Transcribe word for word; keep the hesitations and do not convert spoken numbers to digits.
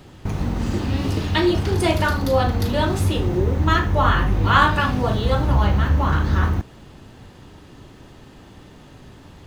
อันนี้คุณเจกังวลเรื่องสิวมากกว่าหรือว่ากังวลเรื่องรอยมากกว่าคะ